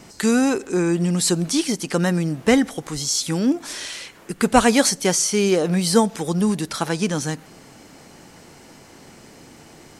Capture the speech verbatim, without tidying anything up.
que euh, nous nous sommes dit que c'était quand même une belle proposition, que par ailleurs c'était assez amusant pour nous de travailler dans un